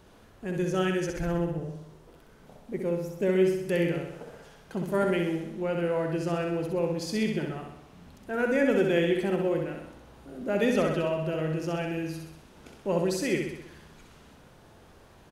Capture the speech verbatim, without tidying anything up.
And design is accountable because there is data confirming whether our design was well received or not. And at the end of the day, you can't avoid that. That is our job, that our design is well received.